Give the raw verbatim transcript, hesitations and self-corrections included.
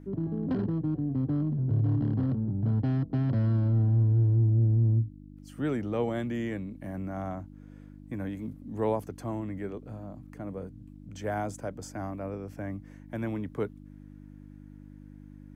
It's really low-endy, and, and uh, you know, you can roll off the tone and get a, uh, kind of a jazz type of sound out of the thing. And then when you put